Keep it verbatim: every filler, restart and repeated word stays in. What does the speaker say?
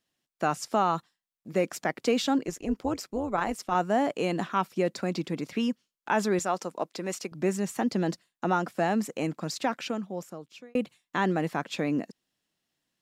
Thus far, the expectation is imports will rise further in half-year twenty twenty-three as a result of optimistic business sentiment among firms in construction, wholesale trade, and manufacturing.